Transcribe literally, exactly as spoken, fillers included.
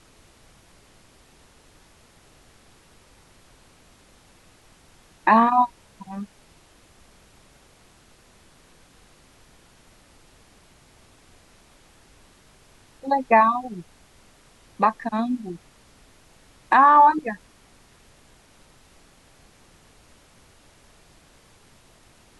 Ah, que legal, bacana. Ah, olha,